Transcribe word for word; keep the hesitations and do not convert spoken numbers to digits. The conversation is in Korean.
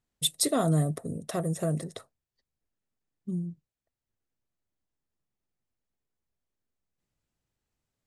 쉽지가 않아요, 본 다른 사람들도. 음.